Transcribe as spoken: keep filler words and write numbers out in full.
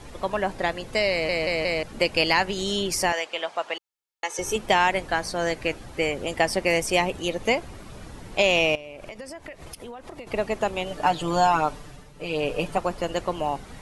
como los trámites de que la visa, de que los papeles necesitar en caso de que te, en caso de que decidas irte. Eh, entonces igual porque creo que también ayuda eh, esta cuestión de como